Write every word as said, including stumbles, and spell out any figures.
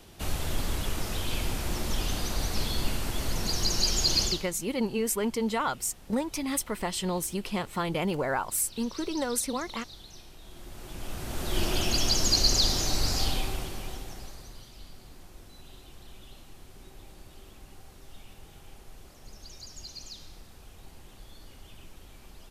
Because you didn't use LinkedIn Jobs. LinkedIn has professionals you can't find anywhere else, including those who aren't act-